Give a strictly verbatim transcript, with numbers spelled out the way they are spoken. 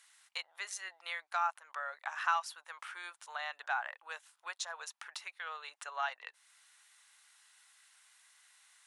It visited near Gothenburg a house with improved land about it, with which I was particularly delighted.